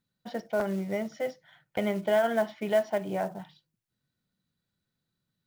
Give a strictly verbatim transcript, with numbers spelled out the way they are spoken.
Los estadounidenses penetraron las filas aliadas.